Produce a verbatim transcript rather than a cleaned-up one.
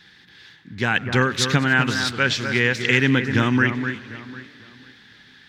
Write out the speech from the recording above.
Got Dirks coming out as a special guest. Eddie Montgomery.